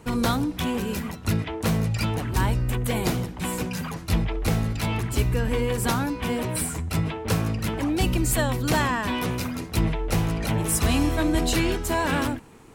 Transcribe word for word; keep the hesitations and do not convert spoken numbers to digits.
A monkey that liked to dance, tickle his armpits and make himself laugh. He'd swing from the treetop